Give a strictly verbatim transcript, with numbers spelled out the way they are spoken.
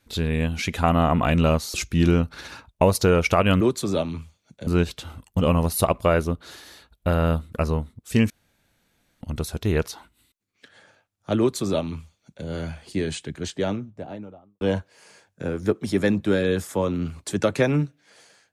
die Schikane am Einlass, Spiel aus der Stadion zusammen Sicht und auch noch was zur Abreise. Äh, also vielen und das hört ihr jetzt. Hallo zusammen, äh, hier ist der Christian. Der ein oder andere äh, wird mich eventuell von Twitter kennen.